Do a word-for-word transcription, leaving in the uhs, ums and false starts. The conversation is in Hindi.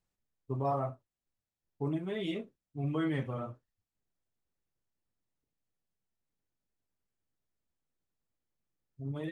दोबारा पुणे में, ये मुंबई में पड़ा। मुंबई